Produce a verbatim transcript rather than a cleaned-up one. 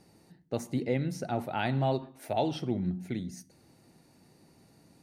dass die Ems auf einmal falsch rum fließt.